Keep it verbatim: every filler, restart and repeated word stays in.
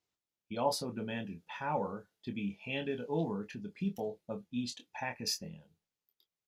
He also demanded power to be handed over to the people of East Pakistan.